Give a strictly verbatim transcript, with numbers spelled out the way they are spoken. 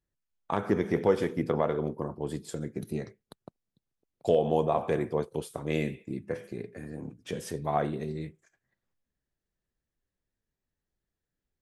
anche perché poi cerchi di trovare comunque una posizione che ti è comoda per i tuoi spostamenti, perché eh, cioè, se vai e